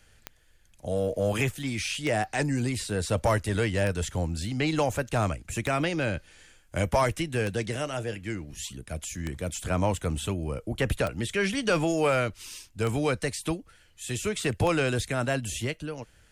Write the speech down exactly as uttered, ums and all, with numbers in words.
on, on réfléchit à annuler ce, ce party-là hier, de ce qu'on me dit, mais ils l'ont fait quand même. Puis c'est quand même un, un party de, de grande envergure aussi, là, quand tu quand tu te ramasses comme ça au, au Capitole. Mais ce que je lis de vos, euh, de vos textos, c'est sûr que c'est pas le, le scandale du siècle, là.